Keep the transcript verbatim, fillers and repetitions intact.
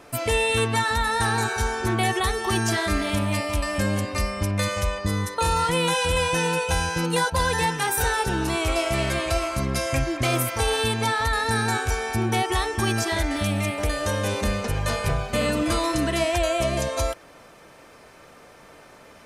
Vestida de blanco y Chanel, hoy yo voy a casarme. Vestida de blanco y Chanel, de un hombre